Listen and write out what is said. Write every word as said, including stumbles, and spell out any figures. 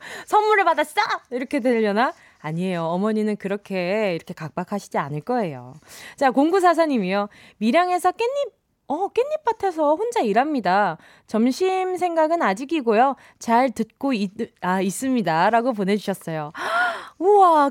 선물을 받았어! 이렇게 되려나? 아니에요. 어머니는 그렇게 이렇게 각박하시지 않을 거예요. 자, 공구사사님이요. 밀양에서 깻잎, 어, 깻잎밭에서 혼자 일합니다. 점심 생각은 아직이고요. 잘 듣고 있, 아, 있습니다. 라고 보내주셨어요. 우와,